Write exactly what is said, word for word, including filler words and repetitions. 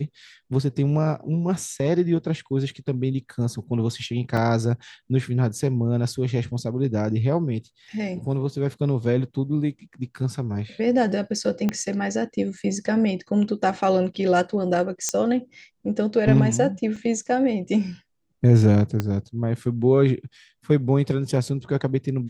você tem uma, uma série de outras coisas que também lhe cansam quando você chega em casa, nos finais de semana, suas responsabilidades. Realmente, É. quando você vai ficando velho, tudo lhe, lhe cansa mais. Verdade, a pessoa tem que ser mais ativo fisicamente. Como tu tá falando que lá tu andava que só, né? Então tu era mais Uhum. ativo fisicamente. Exato, exato. Mas foi boa, foi bom entrar nesse assunto porque eu acabei tendo